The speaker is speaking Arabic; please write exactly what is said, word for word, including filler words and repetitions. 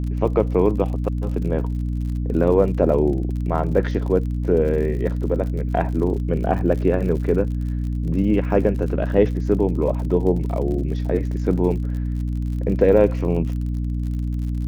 يفكر في غرزة يحطها في دماغه، اللي هو انت لو ما عندكش اخوات آه، ياخدوا بالك من اهله من اهلك يعني وكده، دي حاجة انت تبقى خايف تسيبهم لوحدهم او مش عايز تسيبهم. انت ايه رأيك في الموضوع؟